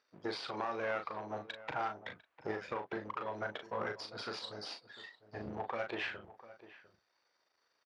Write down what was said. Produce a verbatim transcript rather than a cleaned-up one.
The Somalia government thanked the Ethiopian government for its assistance in Mogadishu.